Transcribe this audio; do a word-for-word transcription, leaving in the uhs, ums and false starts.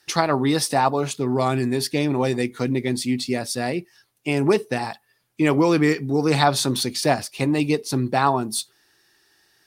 try to reestablish the run in this game in a way they couldn't against U T S A. And with that, you know, will they be, will they have some success? Can they get some balance